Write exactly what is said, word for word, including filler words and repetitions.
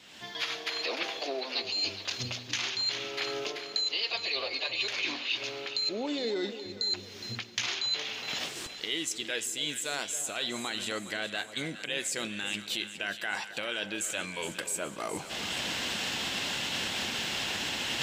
Tem um corno aqui. Eita, Pirula, ele tá de jupe-jupe. Ui, ui, ui. Eis que da cinza sai uma jogada impressionante da cartola do Samuca Saval.